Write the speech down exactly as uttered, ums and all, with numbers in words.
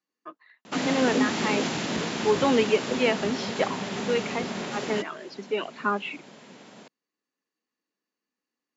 发现那个男孩着重的眼界很小，就会开始发现两人之间有差距。